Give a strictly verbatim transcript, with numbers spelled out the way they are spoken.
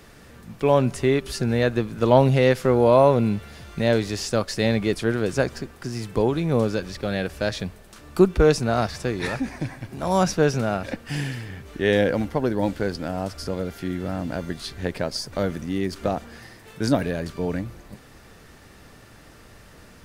blonde tips, and he had the, the long hair for a while, and now he's just stock stand and gets rid of it. Is that because he's balding, or is that just gone out of fashion? Good person to ask too, you know? Nice person to ask. Yeah, I'm probably the wrong person to ask because I've had a few um, average haircuts over the years, but there's no doubt he's balding.